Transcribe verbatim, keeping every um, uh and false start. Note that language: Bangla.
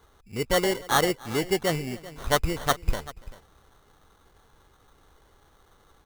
নেপালের আরেক লোককাহিনী শঠে সাক্ষাৎ।